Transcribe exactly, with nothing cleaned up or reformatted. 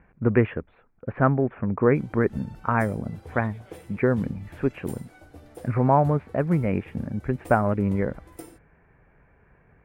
The bishops, assembled from Great Britain, Ireland, France, Germany, Switzerland, and from almost every nation and principality in Europe,